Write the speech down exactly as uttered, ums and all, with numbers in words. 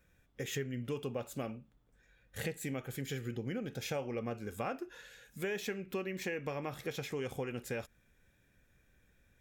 שהם לימדו אותו בעצמם. חצי מהקלפים שיש בדומיניון, את השאר הוא למד לבד, ושהם טוענים שברמה הכי קשה שלו הוא יכול לנצח.